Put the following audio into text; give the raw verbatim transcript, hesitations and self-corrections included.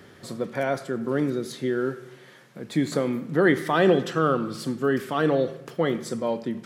So the pastor brings us here to some very final terms, some very final points about the